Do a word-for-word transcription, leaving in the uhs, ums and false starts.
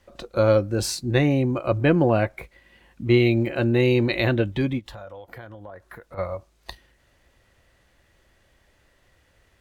Uh, this name Abimelech being a name and a duty title, kind of like uh,